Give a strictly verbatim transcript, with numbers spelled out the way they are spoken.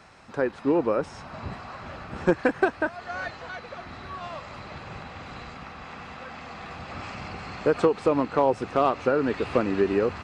type school bus. Let's hope someone calls the cops. That would make a funny video.